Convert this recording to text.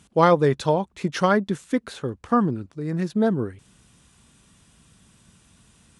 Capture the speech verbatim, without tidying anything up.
While they talked, he tried to fix her permanently in his memory.